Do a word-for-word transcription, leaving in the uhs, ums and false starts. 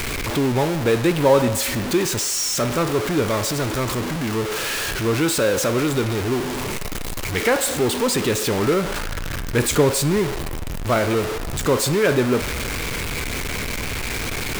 tout le monde, ben, dès qu'il va y avoir des difficultés, ça, ça me tentera plus d'avancer, ça me tentera plus, puis je vais, je vais juste, ça, ça va juste devenir lourd. Mais quand tu te poses pas ces questions-là, ben tu continues vers là. Tu continues à développer.